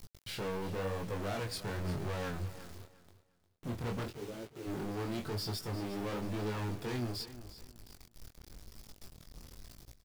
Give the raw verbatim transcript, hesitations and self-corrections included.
show the, the rat experiment where you put a bunch of rats in one ecosystem and you let them do their own things.